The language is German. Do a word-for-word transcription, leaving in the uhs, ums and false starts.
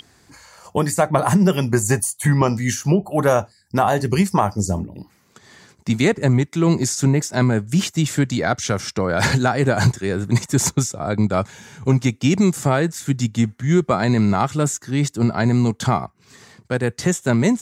und ich sag mal anderen Besitztümern wie Schmuck oder eine alte Briefmarkensammlung? Die Wertermittlung ist zunächst einmal wichtig für die Erbschaftssteuer. Leider, Andreas, wenn ich das so sagen darf. Und gegebenenfalls für die Gebühr bei einem Nachlassgericht und einem Notar. Bei der Testaments